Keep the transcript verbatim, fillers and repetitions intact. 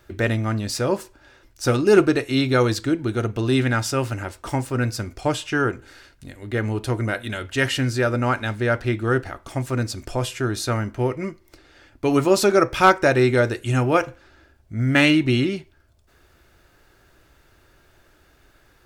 betting on yourself. So a little bit of ego is good. We've got to believe in ourselves and have confidence and posture. And you know, again, we were talking about, you know, objections the other night in our V I P group, how confidence and posture is so important. But we've also got to park that ego that, you know what, maybe